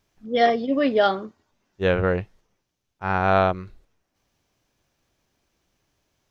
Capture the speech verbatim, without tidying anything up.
Yeah, you were young. Yeah, very. Um,